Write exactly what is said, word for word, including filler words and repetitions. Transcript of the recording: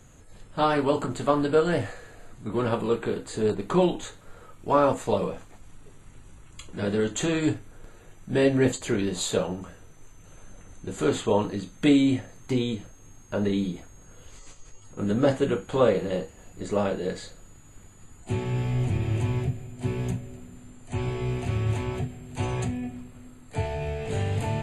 Hi, welcome to Vanderbilly. We're going to have a look at uh, the Cult Wildflower. Now there are two main riffs through this song. The first one is B, D and E, and the method of playing it is like this.